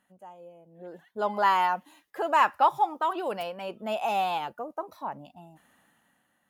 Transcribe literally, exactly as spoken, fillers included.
ใจเย็น ล โรงแรม คือแบบก็คงต้องอยู่ใน ใน ในแอร์อะ ก็ต้องขอในแอร์